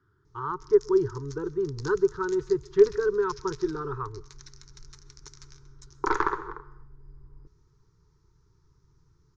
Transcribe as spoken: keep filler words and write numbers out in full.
आपके कोई हमदर्दी न दिखाने से चिढ़कर मैं आप पर चिल्ला रहा हूं।